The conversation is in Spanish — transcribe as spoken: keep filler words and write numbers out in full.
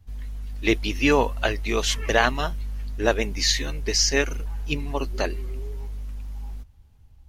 Le pidió al dios Brahma la bendición de ser inmortal.